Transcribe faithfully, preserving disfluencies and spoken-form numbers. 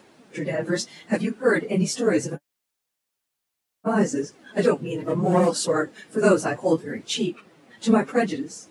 Danvers, have you heard any stories of advices? I don't mean of a moral sort, for those I hold very cheap. To my prejudice,